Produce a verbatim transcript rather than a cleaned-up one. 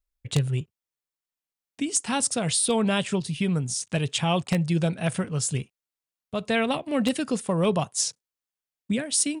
These tasks are so natural to humans that a child can do them effortlessly, but they're a lot more difficult for robots. We are seeing